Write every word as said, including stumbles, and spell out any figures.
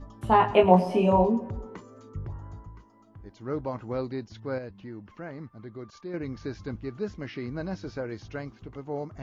esa emoción. Its robot-welded square tube frame and a good steering system give this machine the necessary strength to perform